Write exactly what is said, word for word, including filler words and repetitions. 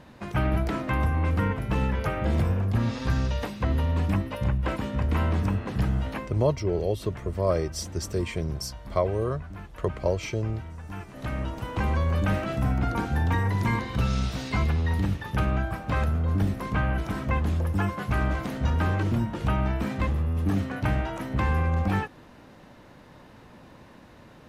The module also provides the station's power, propulsion,